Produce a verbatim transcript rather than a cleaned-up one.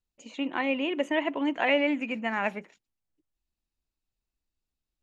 شيرين اي ليل، بس انا بحب اغنيه اي ليل دي جدا على فكره.